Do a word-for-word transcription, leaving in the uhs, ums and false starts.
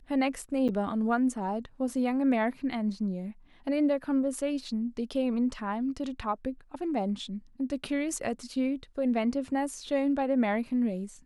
Her next neighbor on one side was a young American engineer, and in their conversation they came in time to the topic of invention and the curious aptitude for inventiveness shown by the American race.